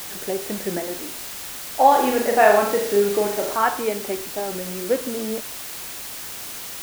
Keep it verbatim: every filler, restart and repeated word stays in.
and play simple melodies. Or even if I wanted to go to a party and take the theremin with me,